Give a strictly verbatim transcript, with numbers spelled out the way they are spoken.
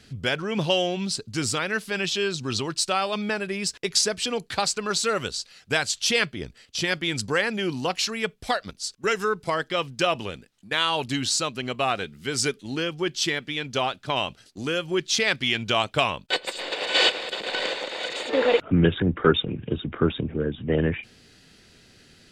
Bedroom homes, designer finishes, resort-style amenities, exceptional customer service. That's Champion. Champion's brand new luxury apartments. River Park of Dublin. Now do something about it. Visit live with champion dot com. live with champion dot com. A missing person is a person who has vanished